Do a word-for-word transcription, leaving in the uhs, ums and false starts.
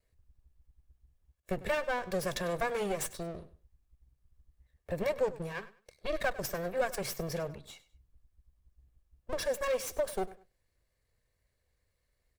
Wyprawa do zaczarowanej jaskini. Pewnego dnia Lilka postanowiła coś z tym zrobić. Muszę znaleźć sposób,